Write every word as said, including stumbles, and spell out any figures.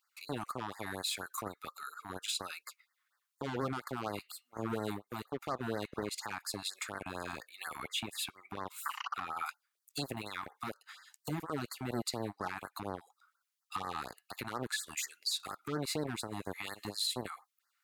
you know, Kamala Harris or Cory Booker, who are just like, well, we're not gonna like, we're really, like, we'll probably like raise taxes and try to, you know, achieve some wealth, uh, evening out, but they haven't really committed to any radical, uh, economic solutions. Uh, Bernie Sanders, on the other hand, is, you know,